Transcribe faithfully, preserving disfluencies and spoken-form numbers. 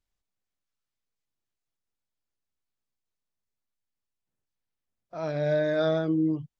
آم،